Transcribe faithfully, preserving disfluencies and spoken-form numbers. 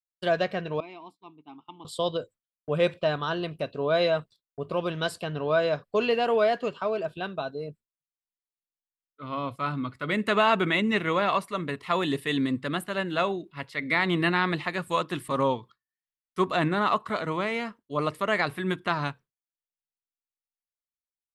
ده كان رواية أصلا بتاع محمد صادق. وهيبتا يا معلم كانت رواية. وتراب الماس كان رواية، كل ده روايات وتحول أفلام بعدين. اه فاهمك. طب انت بقى بما ان الرواية اصلا بتتحول لفيلم، انت مثلا لو هتشجعني ان انا اعمل حاجة في وقت الفراغ، تبقى ان انا اقرأ رواية ولا اتفرج على الفيلم بتاعها؟